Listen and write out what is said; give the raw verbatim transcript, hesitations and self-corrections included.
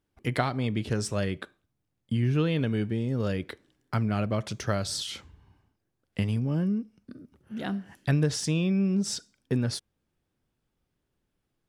it got me because like usually in a movie, like I'm not about to trust anyone. Yeah. And the scenes in this